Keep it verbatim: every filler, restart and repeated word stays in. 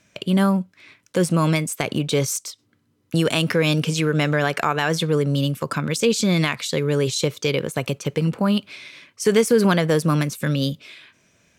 you know, those moments that you just, you anchor in because you remember like, oh, that was a really meaningful conversation and actually really shifted. It was like a tipping point. So this was one of those moments for me.